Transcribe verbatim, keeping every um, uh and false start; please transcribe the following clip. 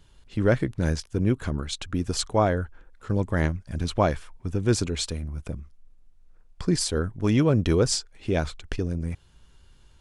He recognized the newcomers to be the squire, Colonel Graham, and his wife, with a visitor staying with them. "Please, sir, will you undo us?" he asked appealingly.